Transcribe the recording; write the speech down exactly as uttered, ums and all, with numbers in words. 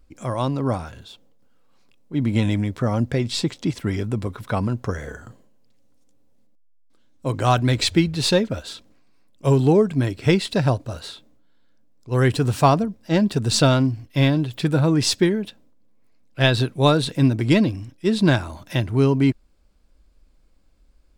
are on the rise. We begin evening prayer on page sixty-three of the Book of Common Prayer. O God, make speed to save us. O Lord, make haste to help us. Glory to the Father, and to the Son, and to the Holy Spirit, as it was in the beginning, is now, and will be